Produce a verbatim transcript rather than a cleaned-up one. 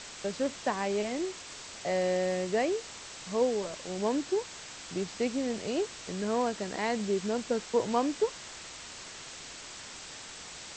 فشفت عيان آه جاي هو ومامته بيشتكي من ايه، ان هو كان قاعد بيتنطط فوق مامته